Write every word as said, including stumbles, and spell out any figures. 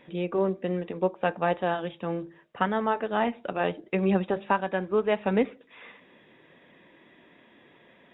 Diego und bin mit dem Rucksack weiter Richtung Panama gereist, aber ich, irgendwie habe ich das Fahrrad dann so sehr vermisst.